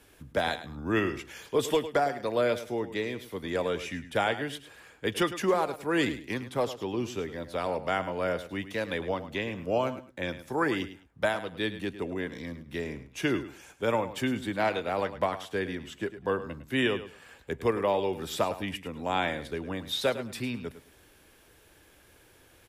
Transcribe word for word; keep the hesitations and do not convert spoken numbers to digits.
Baton Rouge. Let's look back at the last four games for the L S U Tigers. They took two out of three in Tuscaloosa against Alabama last weekend. They won game one and three. Bama did get the win in game two. Then on Tuesday night at Alec Box Stadium, Skip Bertman Field, they put it all over the Southeastern Lions. They win seventeen to